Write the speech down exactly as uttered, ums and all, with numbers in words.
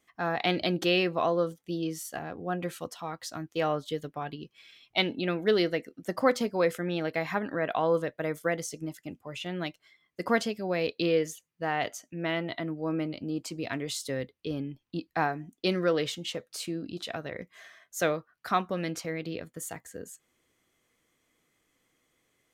uh, and and gave all of these uh, wonderful talks on theology of the body. And, you know, really, like, the core takeaway for me, like, I haven't read all of it, but I've read a significant portion. Like, the core takeaway is that men and women need to be understood in um, in relationship to each other. So complementarity of the sexes.